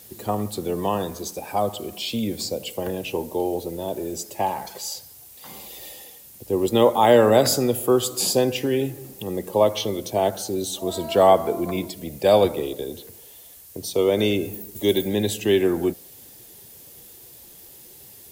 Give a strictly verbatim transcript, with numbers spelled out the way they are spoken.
come to their minds as to how to achieve such financial goals, and that is tax. But there was no I R S in the first century, and the collection of the taxes was a job that would need to be delegated. And so any good administrator would